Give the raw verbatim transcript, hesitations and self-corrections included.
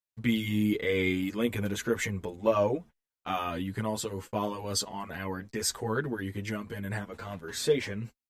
be a link in the description below. Uh, you can also follow us on our Discord, where you can jump in and have a conversation.